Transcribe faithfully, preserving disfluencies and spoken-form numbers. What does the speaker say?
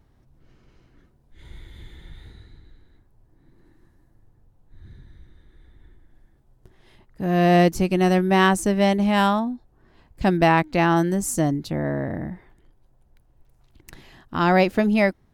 Good. Take another massive inhale. Come back down the center. All right, from here,